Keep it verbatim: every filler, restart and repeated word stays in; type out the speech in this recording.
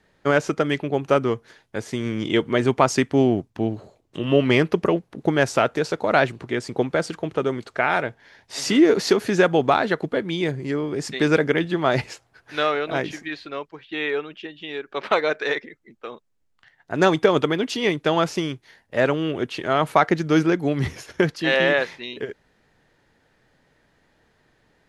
essa também com o computador. Assim, eu, mas eu passei por, por um momento para eu começar a ter essa coragem, porque assim, como peça de computador é muito cara, se, Uhum, eu- se eu fizer bobagem, a culpa é minha. E eu, esse sim. peso era grande demais. Não, eu não Aí, tive isso não, porque eu não tinha dinheiro pra pagar técnico, então. ah, não, então, eu também não tinha. Então, assim, era um, eu tinha uma faca de dois legumes. Eu tinha que. É, sim.